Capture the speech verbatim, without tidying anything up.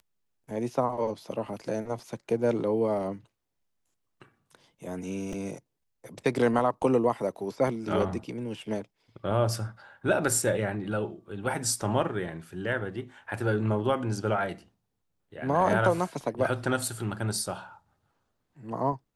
هي دي صعبة بصراحة، تلاقي نفسك كده اللي هو يعني بتجري الملعب كله لوحدك، وسهل اه. يوديك يمين وشمال. اه صح. لا بس يعني لو الواحد استمر يعني في اللعبة دي هتبقى الموضوع بالنسبة له عادي. يعني ما هو انت هيعرف ونفسك بقى. يحط نفسه في المكان الصح. ما اه